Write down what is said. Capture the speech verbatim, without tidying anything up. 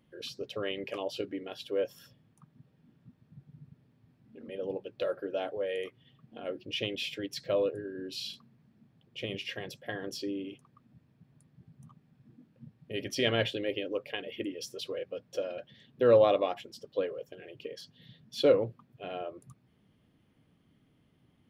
The terrain can also be messed with. Made a little bit darker that way. Uh, we can change streets colors, change transparency. You can see I'm actually making it look kind of hideous this way, but uh, there are a lot of options to play with in any case. So um,